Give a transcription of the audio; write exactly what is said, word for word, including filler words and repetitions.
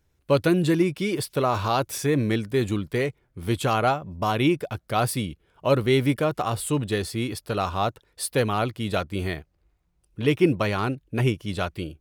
پتنجلی کی اصطلاحات سے ملتے جلتے وچارا باریک عکاسی اور ویویکا تعصب جیسی اصطلاحات استعمال کی جاتی ہیں، لیکن بیان نہیں کی جاتیں۔